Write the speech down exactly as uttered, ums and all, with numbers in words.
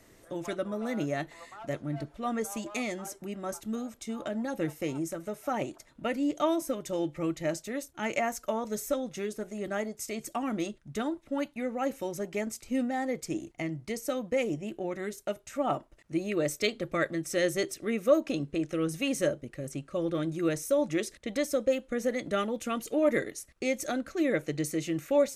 Over the millennia, that when diplomacy ends, we must move to another phase of the fight. But he also told protesters, I ask all the soldiers of the United States Army, don't point your rifles against humanity and disobey the orders of Trump. The U S State Department says it's revoking Pedro's visa because he called on U S soldiers to disobey President Donald Trump's orders. It's unclear if the decision forced